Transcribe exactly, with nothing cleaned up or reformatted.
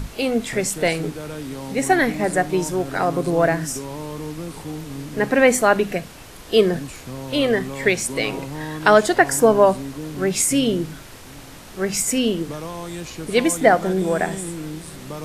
Interesting. Kde sa nachádza prízvuk alebo dôraz? Na prvej slabike. In. Interesting. Ale čo tak slovo receive? Receive. Kde by si dal ten dôraz?